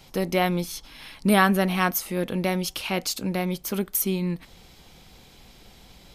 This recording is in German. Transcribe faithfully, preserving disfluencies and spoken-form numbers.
der, der mich näher an sein Herz führt und der mich catcht und der mich zurückziehen